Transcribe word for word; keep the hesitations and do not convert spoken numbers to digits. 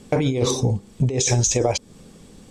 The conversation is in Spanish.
Viejo de San Sebastián.